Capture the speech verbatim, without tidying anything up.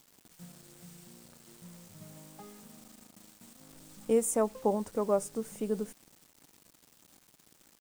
Esse é o ponto que eu gosto do fígado.